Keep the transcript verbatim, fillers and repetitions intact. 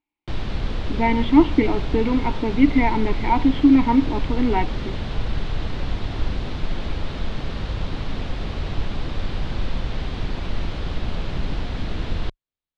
Seine Schauspielausbildung absolvierte er an der Theaterschule Hans Otto in Leipzig.